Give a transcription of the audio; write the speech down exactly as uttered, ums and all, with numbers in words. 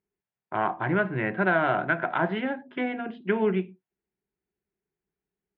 あ、ありますね。ただ、なんかアジア系の料理